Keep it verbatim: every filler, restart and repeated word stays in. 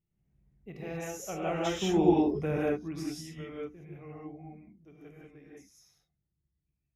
It has a large tool that receiveth in her womb the fifth place.